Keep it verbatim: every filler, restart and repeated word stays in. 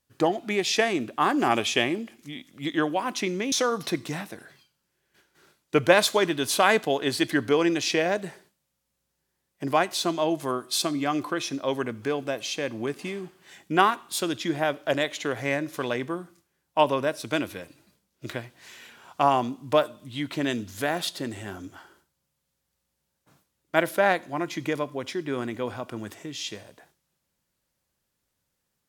Don't be ashamed. I'm not ashamed. You're watching me serve together. The best way to disciple is if you're building a shed, invite some over, some young Christian over to build that shed with you. Not so that you have an extra hand for labor, although that's a benefit, okay? Um, but you can invest in him. Matter of fact, why don't you give up what you're doing and go help him with his shed?